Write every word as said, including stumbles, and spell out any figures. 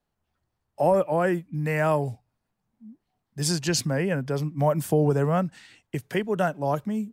I, I now, this is just me and it doesn't mightn't fall with everyone. If people don't like me,